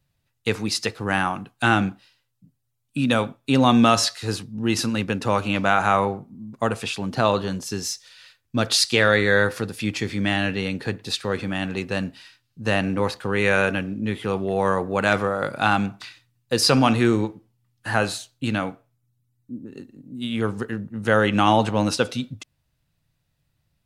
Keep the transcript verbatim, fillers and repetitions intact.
if we stick around. Um, you know, Elon Musk has recently been talking about how artificial intelligence is much scarier for the future of humanity and could destroy humanity than than North Korea and a nuclear war or whatever. Um, as someone who has, you know, you're very knowledgeable in this stuff. Do you,